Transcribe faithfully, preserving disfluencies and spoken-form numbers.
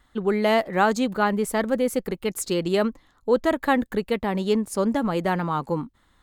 உள்ள ராஜீவ் காந்தி சர்வதேச cricket stadium Uttarakhand cricket அணியின் சொந்த மைதானமாகும்.